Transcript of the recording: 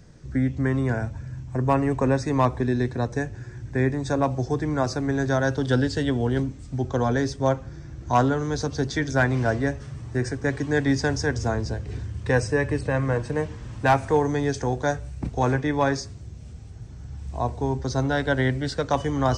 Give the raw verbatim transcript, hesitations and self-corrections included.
Beat में नहीं आया। अर्बा न्यू कलर्स की मार्क के लिए लेकर आते हैं। रेट इंशाल्लाह बहुत ही मुनासिब मिलने जा रहा है, तो जल्दी से ये वॉल्यूम बुक करवा लें। इस बार आलम में सबसे अच्छी डिज़ाइनिंग आई है, देख सकते हैं कितने डिसेंट से डिज़ाइन हैं। कैसे है किस टाइम मेंशन है, लेफ्ट ओवर में ये स्टॉक है। क्वालिटी वाइज आपको पसंद आएगा, रेट भी इसका काफ़ी मुनासिब